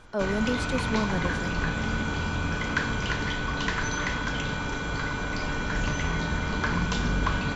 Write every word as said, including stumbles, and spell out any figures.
Oh, and there's just one other thing.